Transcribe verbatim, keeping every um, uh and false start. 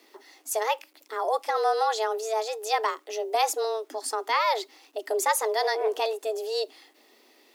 C'est vrai qu'à aucun moment j'ai envisagé de dire bah je baisse mon pourcentage et comme ça ça me donne une qualité de vie